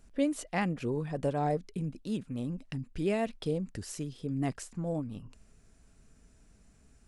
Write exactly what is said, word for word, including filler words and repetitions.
Prince Andrew had arrived in the evening, and Pierre came to see him next morning.